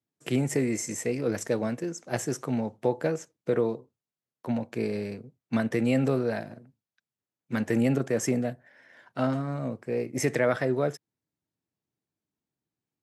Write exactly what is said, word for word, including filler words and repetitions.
quince, dieciséis o las que aguantes, haces como pocas, pero como que manteniendo la manteniéndote así en la ah, okey, ¿y se trabaja igual?